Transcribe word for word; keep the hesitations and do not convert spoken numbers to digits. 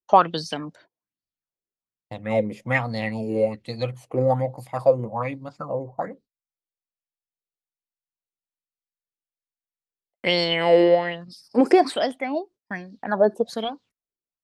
شعور بالذنب. تمام، اشمعنى يعني تقدري تذكري لنا موقف حصل من قريب مثلًا أو حاجة؟ آآ ممكن سؤال تاني؟ عشان أنا بانسى بسرعة.